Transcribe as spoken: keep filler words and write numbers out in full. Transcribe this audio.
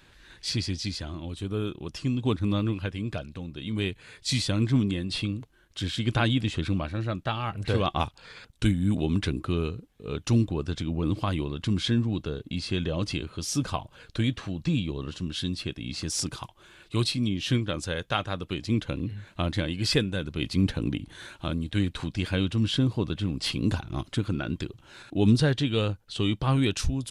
谢谢季翔，我觉得我听的过程当中还挺感动的，因为季翔这么年轻，只是一个大一的学生，马上上大二，是吧？啊，对于我们整个呃中国的这个文化有了这么深入的一些了解和思考，对于土地有了这么深切的一些思考。尤其你生长在大大的北京城啊，这样一个现代的北京城里啊，你对土地还有这么深厚的这种情感啊，这很难得。我们在这个所谓八月初